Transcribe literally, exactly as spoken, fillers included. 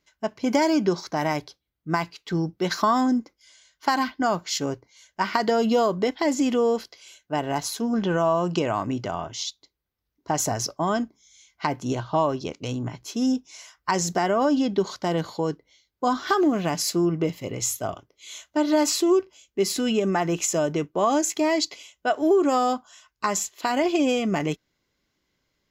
و پدر دخترک مکتوب بخواند فرحناک شد و هدایا بپذیرفت و رسول را گرامی داشت. پس از آن هدیه های قیمتی از برای دختر خود با همون رسول بفرستاد و رسول به سوی ملک زاده بازگشت و او را از فرح ملک